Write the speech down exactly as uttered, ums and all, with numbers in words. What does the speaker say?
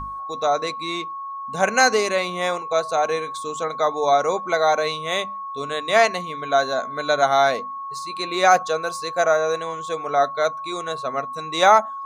बता दें कि धरना दे रही हैं, उनका शारीरिक शोषण का वो आरोप लगा रही हैं, तो उन्हें न्याय नहीं मिला जा मिल रहा है। इसी के लिए आज चंद्रशेखर आजाद ने उनसे मुलाकात की, उन्हें समर्थन दिया